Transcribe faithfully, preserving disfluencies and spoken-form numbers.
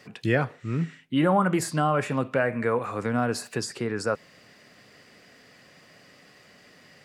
Yeah. Mm-hmm. You don't want to be snobbish and look back and go, oh, they're not as sophisticated as us.